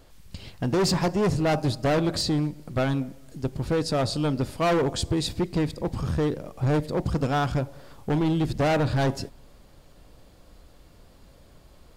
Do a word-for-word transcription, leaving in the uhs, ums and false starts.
En deze hadith laat dus duidelijk zien waarin de profeet sallallahu alaihi wasallam de vrouwen ook specifiek heeft, opgege- heeft opgedragen om in liefdadigheid